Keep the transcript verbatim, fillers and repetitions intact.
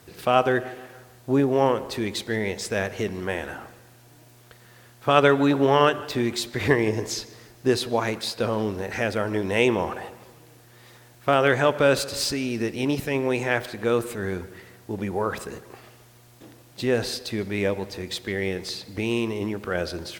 Father, we want to experience that hidden manna. Father, we want to experience this white stone that has our new name on it. Father, help us to see that anything we have to go through will be worth it, just to be able to experience being in your presence